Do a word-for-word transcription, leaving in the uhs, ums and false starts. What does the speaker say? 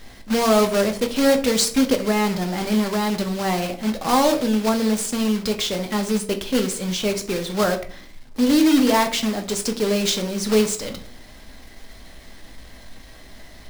Moreover, if the characters speak at random and in a random way, and all in one and the same diction, as is the case in Shakespeare's work, believing the action of gesticulation is wasted.